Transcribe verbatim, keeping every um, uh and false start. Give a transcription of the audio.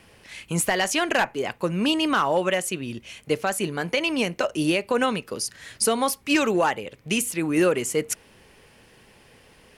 Instalación rápida, con mínima obra civil, de fácil mantenimiento y económicos. Somos Pure Water, distribuidores.